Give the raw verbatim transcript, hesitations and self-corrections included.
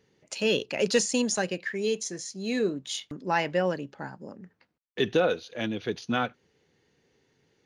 take. It just seems like it creates this huge liability problem. It does. And if it's not